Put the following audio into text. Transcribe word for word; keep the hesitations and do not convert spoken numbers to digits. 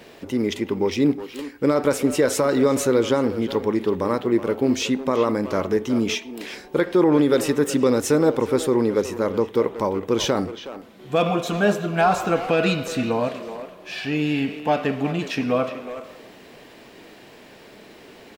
Timiștitul Bojin, Înalt Preasfinția sa Ioan Sălăjan, mitropolitul Banatului, precum și parlamentar de Timiș. Rectorul Universității Bănățene, profesor universitar doctor Paul Pârșan. Vă mulțumesc dumneavoastră părinților și poate bunicilor